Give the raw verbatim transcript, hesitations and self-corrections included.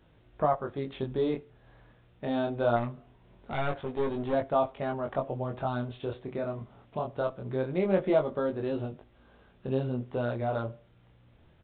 proper feet should be. And um, I actually did inject off camera a couple more times just to get them plumped up and good. And even if you have a bird that isn't that isn't uh, got a